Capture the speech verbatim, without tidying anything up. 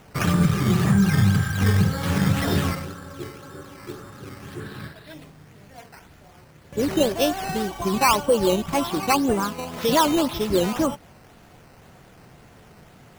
无线 H D 频道会员开始招募啦，只要六十元就。